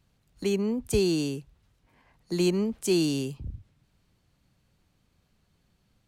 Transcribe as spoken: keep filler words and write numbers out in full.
ลิ้นจี่ลิ้นจี่